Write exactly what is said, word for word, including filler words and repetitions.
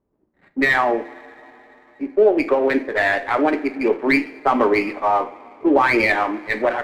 Now, before we go into that, I want to give you a brief summary of who I am and what I